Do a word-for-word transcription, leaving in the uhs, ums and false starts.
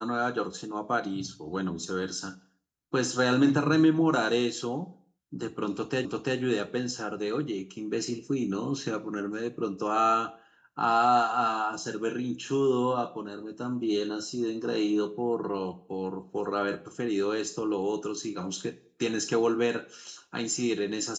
a Nueva York, sino a París, o bueno, viceversa, pues realmente rememorar eso, de pronto te, te ayude a pensar de, oye, qué imbécil fui, ¿no? O sea, ponerme de pronto a, a, a ser berrinchudo, a ponerme también así de engreído por, por, por haber preferido esto o lo otro, digamos que tienes que volver a incidir en esas